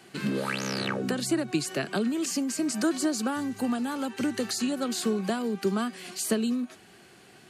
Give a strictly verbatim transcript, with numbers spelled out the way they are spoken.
Tercera pista. El mil cinc-cents dotze es va encomanar la protecció del soldà otomà Selim